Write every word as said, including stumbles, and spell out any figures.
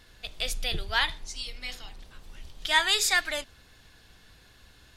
este lugar? Sí, en Béjar. ¿Qué habéis aprendido?